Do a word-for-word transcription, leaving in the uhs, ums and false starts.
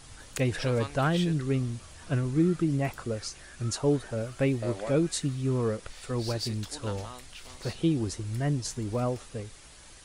gave her a diamond ring and a ruby necklace and told her they would go to Europe for a wedding tour, for he was immensely wealthy.